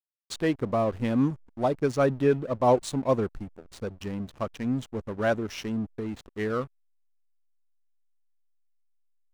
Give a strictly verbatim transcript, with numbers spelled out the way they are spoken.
mistake about him, like as I did about some other people," said James Hutchings, with a rather shamefaced air.